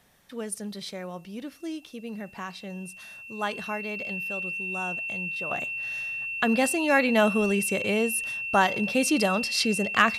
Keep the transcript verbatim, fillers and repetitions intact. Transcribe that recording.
wisdom to share while beautifully keeping her passions lighthearted and filled with love and joy. I'm guessing you already know who Alicia is, but in case you don't, she's an actress